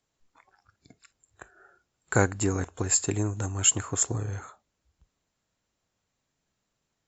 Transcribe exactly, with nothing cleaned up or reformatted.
как делать пластилин в домашних условиях